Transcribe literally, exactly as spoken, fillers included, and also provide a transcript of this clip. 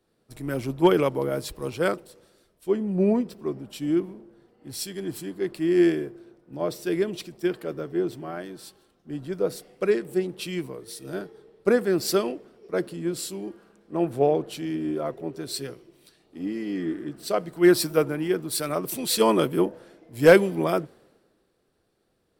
que me ajudou a elaborar esse projeto, foi muito produtivo e significa que nós teremos que ter cada vez mais medidas preventivas, né? Prevenção para que isso não volte a acontecer. E sabe que a cidadania do Senado funciona, viu? Vieram lá